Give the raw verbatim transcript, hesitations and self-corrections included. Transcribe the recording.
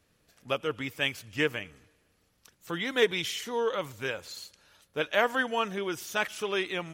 let there be thanksgiving. For you may be sure of this, that everyone who is sexually